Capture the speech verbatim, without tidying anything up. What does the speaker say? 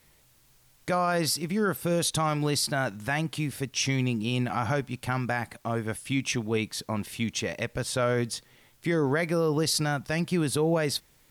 Guys, if you're a first-time listener, thank you for tuning in. I hope you come back over future weeks on future episodes. If you're a regular listener, thank you as always